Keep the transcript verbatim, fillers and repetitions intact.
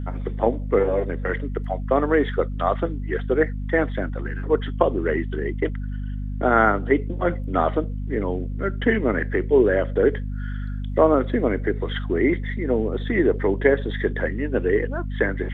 And the pump, or ordinary person, the pump on him, he's got nothing yesterday, ten cents a litre, which is probably raised today again. Um, heating oil, nothing. You know, there are too many people left out. There are too many people squeezed. You know, I see the protest is continuing today, and that sends a